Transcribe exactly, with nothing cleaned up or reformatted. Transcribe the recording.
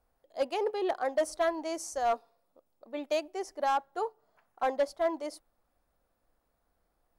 again we will understand this, uh, we will take this graph to understand this.